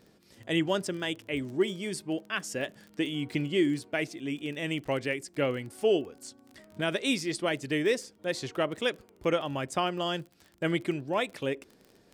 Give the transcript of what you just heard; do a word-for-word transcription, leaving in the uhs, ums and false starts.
And you want to make a reusable asset that you can use basically in any project going forwards. Now, the easiest way to do this, let's just grab a clip, put it on my timeline, then we can right click